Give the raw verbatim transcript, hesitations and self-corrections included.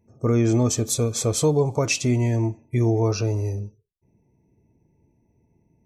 произносится с особым почтением и уважением.